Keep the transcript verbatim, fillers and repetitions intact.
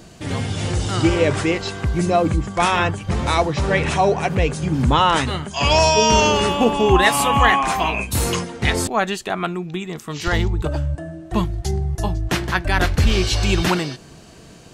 Uh. Yeah, bitch, you know you fine. Hour straight hoe, I'd make you mine. Uh. Oh, Ooh, that's a rap, folks. That's why I just got my new beat in from Dre. Here we go. Boom. Oh, I got a P H D to win in